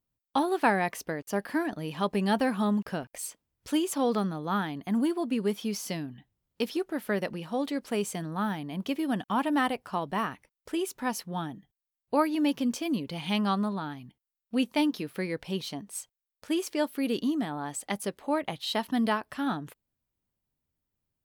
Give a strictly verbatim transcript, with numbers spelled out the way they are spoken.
All of our experts are currently helping other home cooks. Please hold on the line and we will be with you soon. If you prefer that we hold your place in line and give you an automatic call back, please press one. Or you may continue to hang on the line. We thank you for your patience. Please feel free to email us at support at chefman dot com.